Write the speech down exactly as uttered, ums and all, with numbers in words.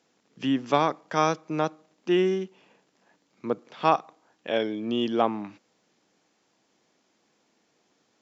Vivekananda Medha and Neelam